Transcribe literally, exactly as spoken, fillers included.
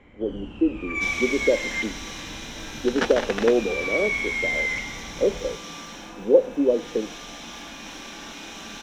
What you should do is give yourself a beat. Give yourself a normal and ask yourself, okay, what do I think